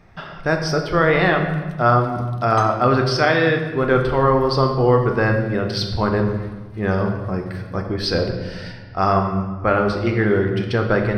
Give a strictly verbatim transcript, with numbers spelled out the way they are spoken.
That's that's where I am. Um, uh, I was excited when Del Toro was on board, but then you know disappointed. You know, like like we've said. Um, but I was eager to, to jump back in.